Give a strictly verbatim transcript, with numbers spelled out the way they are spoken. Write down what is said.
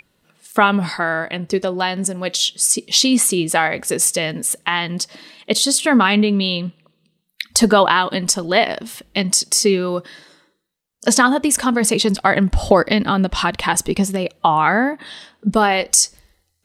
from her and through the lens in which she sees our existence. And it's just reminding me to go out and to live and to, it's not that these conversations are important on the podcast, because they are, but